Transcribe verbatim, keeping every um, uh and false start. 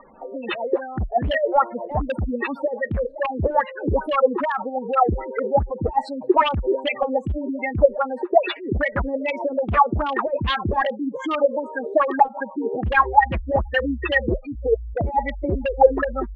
And they want to stand up to you, who said that they're strong horse, we'll call them traveling girls. If you have a passion for us, take on the city, then take on the state. Break on the nation, the right down way. I've gotta be true to this and show love to people. Got attitude for each other equal. For everything that we're living